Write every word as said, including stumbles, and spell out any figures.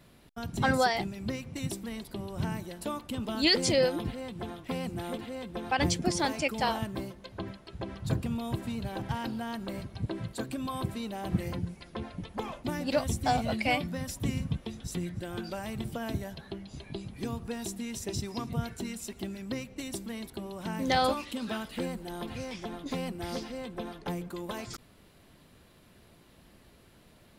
On what? YouTube? Why don't you post on TikTok? You don't, oh, okay. Sit down by the fire. Your bestie says she want parties, so can we make these flames go high? No. Talking about hey now, hey now, hey now, hey now. I go, I go.